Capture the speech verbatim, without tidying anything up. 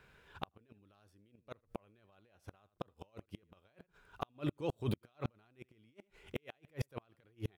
اپنے ملازمین پر پڑنے والے اثرات پر غور کیے بغیر عمل کو خودکار بنانے کے لیے اے آئی کا استعمال کر رہی ہیں۔